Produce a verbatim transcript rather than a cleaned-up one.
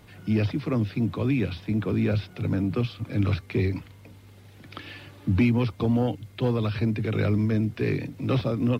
Y así fueron cinco días, cinco días tremendos en los que vimos cómo toda la gente que realmente no, no,